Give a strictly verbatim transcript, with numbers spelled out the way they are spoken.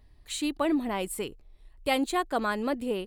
क्षिपण म्हणायचे. त्यांच्या कमांमध्ये